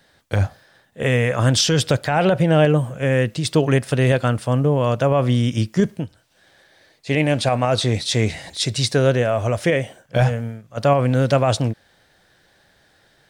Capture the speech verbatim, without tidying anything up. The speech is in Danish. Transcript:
Ja. Øh, og hans søster Carla Pinarello, øh, de stod lidt for det her Gran Fondo, og der var vi i Egypten. Chilenerne tager meget til, til, til de steder der og holder ferie. Ja. Øhm, og der var vi nede, der var sådan